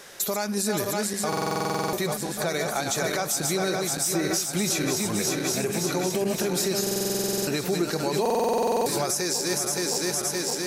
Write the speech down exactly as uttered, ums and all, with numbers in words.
Restaurant de zile. Care a încercat să vină să explice lucrurile. În Republica Moldova nu trebuie să... Republica Moldova...